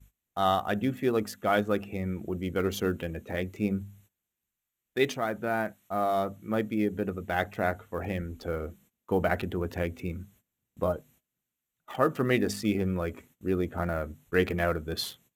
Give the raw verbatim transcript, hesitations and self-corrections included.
Uh, I do feel like s guys like him would be better served in a tag team. They tried that, uh, might be a bit of a backtrack for him to go back into a tag team, but hard for me to see him, like, really kinda breaking out of this.